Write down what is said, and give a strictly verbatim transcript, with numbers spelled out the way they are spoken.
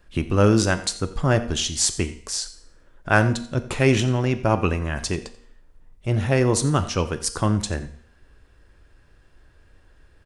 He blows at the pipe as she speaks, and, occasionally bubbling at it, inhales much of its content.